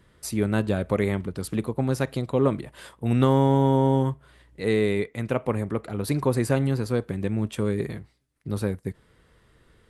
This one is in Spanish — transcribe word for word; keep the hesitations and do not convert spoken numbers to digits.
allá, por ejemplo, te explico cómo es aquí en Colombia. Uno eh, entra, por ejemplo, a los cinco o seis años, eso depende mucho de, no sé,